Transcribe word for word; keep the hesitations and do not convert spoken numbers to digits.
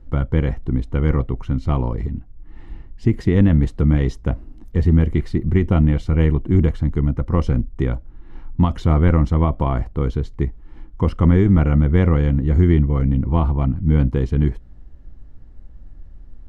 syvempää perehtymistä verotuksen saloihin. Siksi enemmistö meistä, esimerkiksi Britanniassa reilut yhdeksänkymmentä prosenttia, maksaa veronsa vapaaehtoisesti, koska me ymmärrämme verojen ja hyvinvoinnin vahvan myönteisen yhteyden.